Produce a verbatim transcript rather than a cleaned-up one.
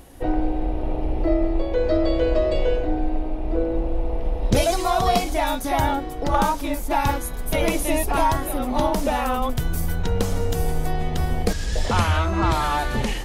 Making my way downtown, walking fast, faces past, I'm homebound. I'm hot.